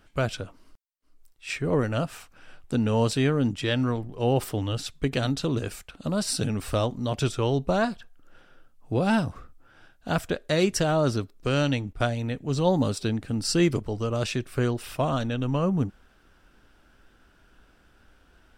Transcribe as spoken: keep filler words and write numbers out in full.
Better. Sure enough, the nausea and general awfulness began to lift, and I soon felt not at all bad. Wow! After eight hours of burning pain, it was almost inconceivable that I should feel fine in a moment.